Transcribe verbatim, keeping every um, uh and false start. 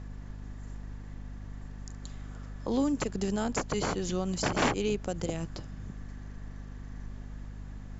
лунтик двенадцатый сезон все серии подряд